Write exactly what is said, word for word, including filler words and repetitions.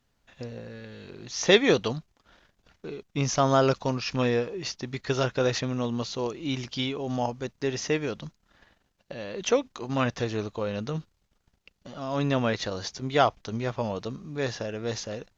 Ee, seviyordum. Ee, insanlarla konuşmayı, işte bir kız arkadaşımın olması, o ilgiyi, o muhabbetleri seviyordum. Ee, çok manitacılık oynadım. Ee, Oynamaya çalıştım, yaptım, yapamadım vesaire vesaire.